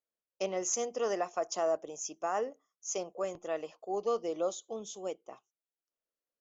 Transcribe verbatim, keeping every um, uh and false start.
En el centro de la fachada principal se encuentra el escudo de los Unzueta.